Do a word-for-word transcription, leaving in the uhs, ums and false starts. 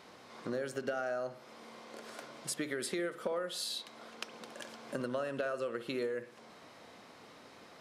And there's the dial. The speaker is here, of course, and the volume dial's over here.